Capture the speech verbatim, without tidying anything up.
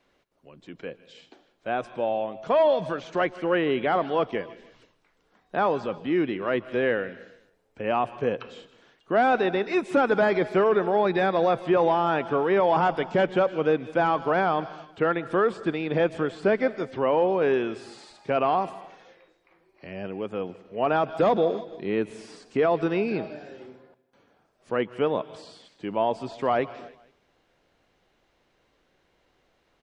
one two pitch. Fastball and called for strike three. Got him looking. That was a beauty right there. Payoff pitch. Grounded and inside the bag at third and rolling down the left field line. Carrillo will have to catch up within foul ground. Turning first, Deneen heads for second. The throw is cut off. And with a one-out double, it's Cale Deneen. Frank Phillips. Two balls to strike.